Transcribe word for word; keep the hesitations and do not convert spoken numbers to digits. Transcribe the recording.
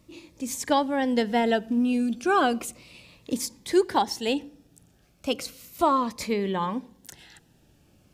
discover and develop new drugs is too costly, takes far too long,